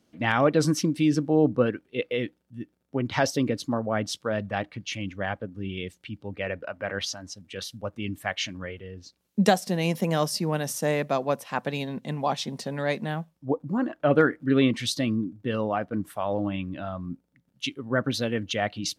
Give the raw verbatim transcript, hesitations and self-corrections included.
Now it doesn't seem feasible, but it, it, when testing gets more widespread, that could change rapidly if people get a, a better sense of just what the infection rate is. Dustin, anything else you want to say about what's happening in, in Washington right now? One other really interesting bill I've been following, um, G- Representative Jackie